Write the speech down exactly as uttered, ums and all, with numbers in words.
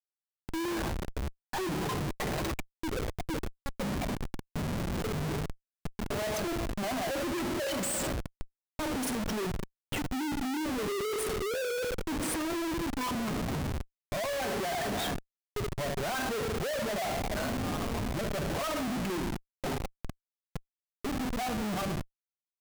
Let the fun begin.